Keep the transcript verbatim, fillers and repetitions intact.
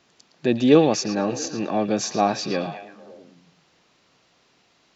the deal was announced in August last year